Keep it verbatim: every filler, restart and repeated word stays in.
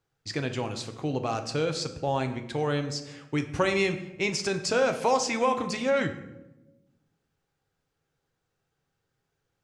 He's going to join us for Coolabah Turf, supplying Victorians with premium instant turf. Fossey, welcome to you.